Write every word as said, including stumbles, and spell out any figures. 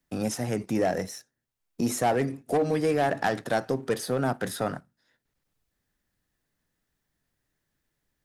en esas entidades y saben cómo llegar al trato persona a persona.